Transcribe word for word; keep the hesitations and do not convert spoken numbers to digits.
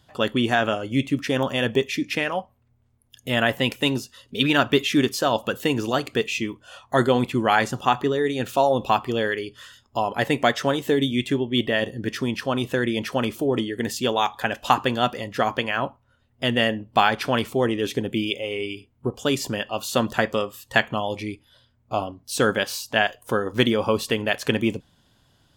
Like we have a YouTube channel and a BitChute channel. And I think things, maybe not BitChute itself, but things like BitChute are going to rise in popularity and fall in popularity. Um, I think by twenty thirty, YouTube will be dead. And between twenty thirty and twenty forty, you're going to see a lot kind of popping up and dropping out. And then by twenty forty, there's going to be a replacement of some type of technology um, service that for video hosting that's going to be the